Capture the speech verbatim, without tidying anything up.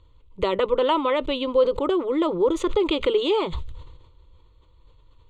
தடபுடலா மழை பெய்யும் போது கூட உள்ள ஒரு சத்தம் கேட்கலையே.